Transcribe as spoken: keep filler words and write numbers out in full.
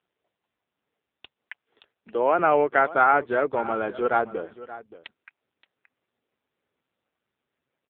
Dɔwɔnawo katã adze egɔme le dzodagbe.